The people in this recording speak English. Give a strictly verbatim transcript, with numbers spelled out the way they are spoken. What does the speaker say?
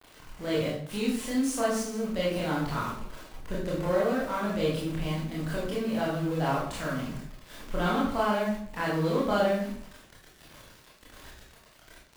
Lay a few thin slices of bacon on top. Put the broiler on a baking pan and cook in the oven without turning. Put on a platter, add a little butter,